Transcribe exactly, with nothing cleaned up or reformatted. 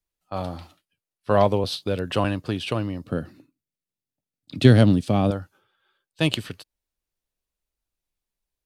Uh, for all those that are joining, please join me in prayer. Dear Heavenly Father, thank you for